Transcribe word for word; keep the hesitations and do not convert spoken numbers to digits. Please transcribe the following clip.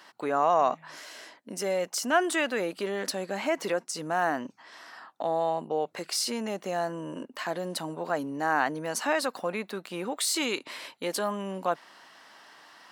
고요. 이제 지난주에도 얘기를 저희가 해드렸지만 어, 뭐 백신에 대한 다른 정보가 있나 아니면 사회적 거리두기 혹시 예전과